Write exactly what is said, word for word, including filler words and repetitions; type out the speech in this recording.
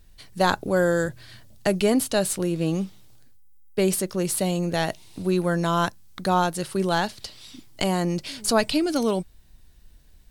that were against us leaving, basically saying that we were not God's if we left. And so I came with a little